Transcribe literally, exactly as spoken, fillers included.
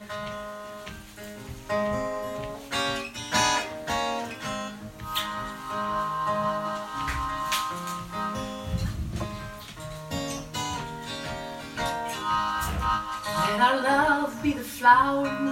Let our love be the flower